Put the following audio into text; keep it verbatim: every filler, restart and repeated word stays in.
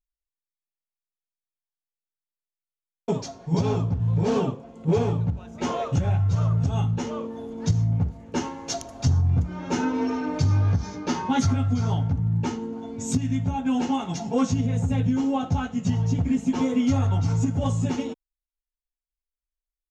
Whoa, whoa, whoa. Yeah, uh. Mais tranquilão. Se liga, meu mano, hoje recebe o ataque de tigre siberiano. Se você me